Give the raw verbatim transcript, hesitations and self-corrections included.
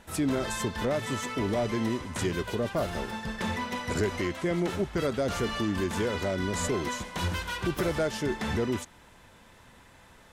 ці на супрацу з уладамі дзеля курапатаў. Гэтыя тэмы ў перадачы, якую вядзе Ганна Соус. У перадачы бяруць